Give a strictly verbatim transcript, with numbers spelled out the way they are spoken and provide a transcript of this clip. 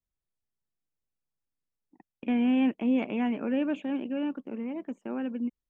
يعني هي هي يعني قريبة شوية من الإجابة اللي أنا كنت أقولها لك، بس هو بالنسبة